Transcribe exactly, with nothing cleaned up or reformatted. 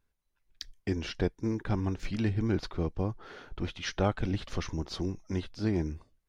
In Städten kann man viele Himmelskörper durch die starke Lichtverschmutzung nicht sehen.